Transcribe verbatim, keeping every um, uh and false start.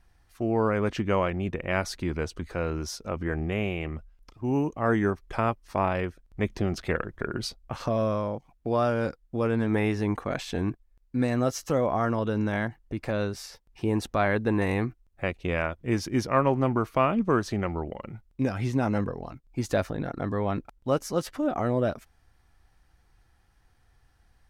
Before I let you go, I need to ask you this because of your name. Who are your top five Nicktoons characters? Oh, what what an amazing question. Man, let's throw Arnold in there because he inspired the name. Heck yeah. Is is Arnold number five or is he number one? No, he's not number one. He's definitely not number one. Let's let's put Arnold at